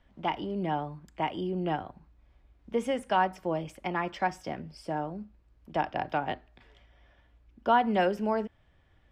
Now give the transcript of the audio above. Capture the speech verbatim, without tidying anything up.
that you know, that you know. This is God's voice, and I trust him, so, dot, dot, dot. God knows more.